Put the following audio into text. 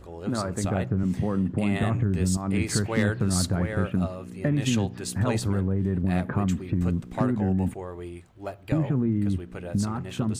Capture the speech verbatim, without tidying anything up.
lives no, I inside. think that's an important point. And Doctors this a squared, the square of the initial displacement at which we put the particle before we let go, because we put it at some initial displacement.